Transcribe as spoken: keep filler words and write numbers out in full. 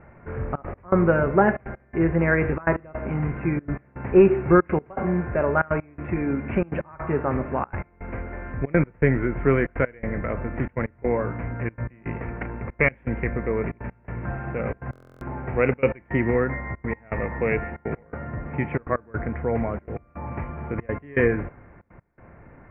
Uh, on the left is an area divided up into eight virtual buttons that allow you to change octaves on the fly. One of the things that's really exciting about the C twenty-four is the expansion capabilities. So, right above the keyboard, we have a place for future hardware control modules. So the idea is